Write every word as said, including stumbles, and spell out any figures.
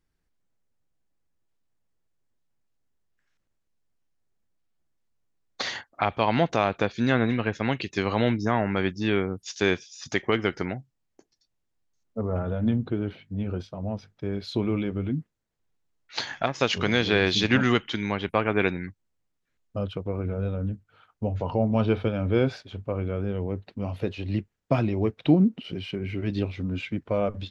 Apparemment, t'as, t'as fini un anime récemment qui était vraiment bien. On m'avait dit, euh, c'était, c'était quoi exactement? Ah bah, l'anime que j'ai fini récemment, c'était Solo Leveling. Ah, ça, je connais, Euh, j'ai, j'ai lu le sinon, webtoon, moi, j'ai pas regardé l'anime. là, tu n'as pas regardé l'anime. Bon, par contre, moi, j'ai fait l'inverse. J'ai pas regardé le webtoon. En fait, je lis pas les webtoons. Je, je- je vais dire, je me suis pas